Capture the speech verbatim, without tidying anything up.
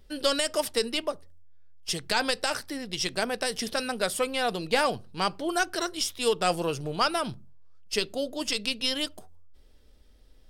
Δεν τον έκοφτε τίποτε. Και κάμε τάχτη και κάμε τάχτη και ήταν κασόνια να τον πιάουν. Μα πού να κρατιστεί ο ταύρος μου, μάνα μου. Και κούκου και κικυρίκου.